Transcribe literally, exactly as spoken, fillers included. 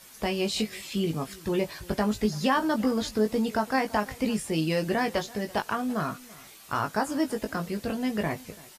настоящих фильмов, то ли потому что явно было, что это не какая-то актриса ее играет, а что это она. А оказывается, это компьютерный график.